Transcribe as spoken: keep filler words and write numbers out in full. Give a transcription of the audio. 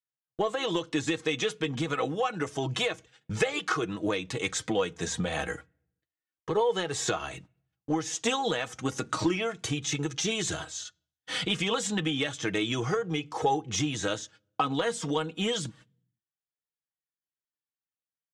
Well, they looked as if they'd just been given a wonderful gift. They couldn't wait to exploit this matter. But all that aside, we're still left with the clear teaching of Jesus. If you listened to me yesterday, you heard me quote Jesus, unless one is